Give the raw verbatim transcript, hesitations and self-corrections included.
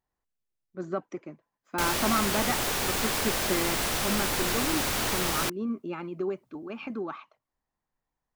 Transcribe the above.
بالضبط كده. فطبعًا بدأ بقصة هُم كلّهم كانوا عاملين يعني duetto واحد وواحدة.